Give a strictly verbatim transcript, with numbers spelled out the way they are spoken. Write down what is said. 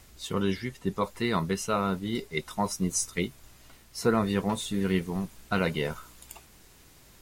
Sur les Juifs déportés en Bessarabie et Transnistrie, seuls environ survivront à la guerre.